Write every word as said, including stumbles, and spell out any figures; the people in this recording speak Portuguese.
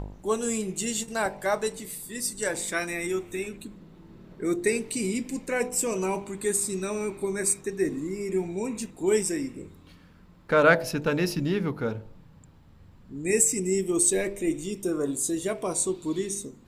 Quando o indígena acaba é difícil de achar, né? Aí eu tenho que eu tenho que ir pro tradicional, porque senão eu começo a ter delírio, um monte de coisa, Igor. Caraca, você tá nesse nível, cara? Nesse nível, você acredita, velho? Você já passou por isso?